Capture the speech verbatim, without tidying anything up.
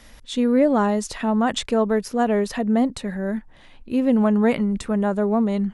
She realized how much Gilbert's letters had meant to her, even when written to another woman.